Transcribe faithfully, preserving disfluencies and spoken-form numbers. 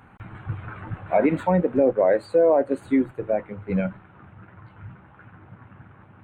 I didn't find the blow dry, so I just used the vacuum cleaner.